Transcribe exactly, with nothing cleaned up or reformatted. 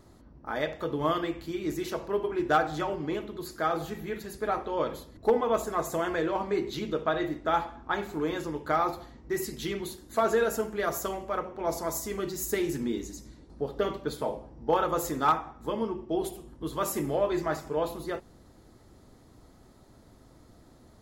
a época do ano em que existe a probabilidade de aumento dos casos de vírus respiratórios. Como a vacinação é a melhor medida para evitar a influenza, no caso, decidimos fazer essa ampliação para a população acima de seis meses. Portanto, pessoal, bora vacinar, vamos no posto, nos vacimóveis mais próximos e